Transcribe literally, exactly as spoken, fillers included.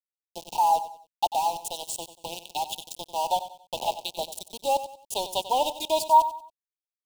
doesn't have a balance in a certain way, can actually turn normal, but have feedback to do that. So it's like one of the keynotes back.